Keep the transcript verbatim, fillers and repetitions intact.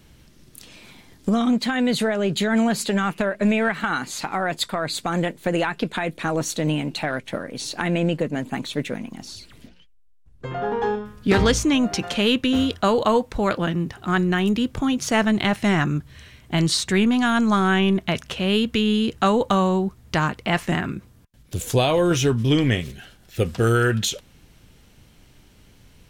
Longtime Israeli journalist and author Amira Haas, Haaretz correspondent for the occupied Palestinian territories. I'm Amy Goodman. Thanks for joining us. You're listening to K B O O Portland on ninety point seven F M and streaming online at K B O O dot F M. The flowers are blooming. The birds